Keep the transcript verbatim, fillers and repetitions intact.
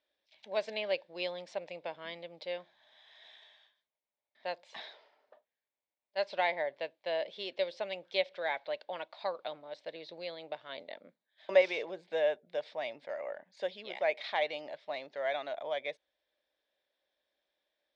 Wasn't he, like, wheeling something behind him, too? That's... That's what I heard, that the he there was something gift-wrapped, like, on a cart almost, that he was wheeling behind him. Maybe it was the, the flamethrower. So he was, yeah. like, hiding a flamethrower. I don't know. Oh, I guess...